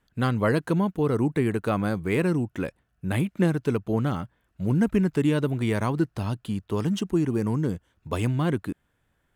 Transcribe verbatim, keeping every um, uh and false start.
நான் வழக்கமா போற ரூட்ட எடுக்காம வேற ரூட்ல நைட் நேரத்துல போனா முன்னபின்ன தெரியாதவங்க யாராவது தாக்கி தொலைஞ்சு போயிருவேனோன்னு பயமா இருக்கு.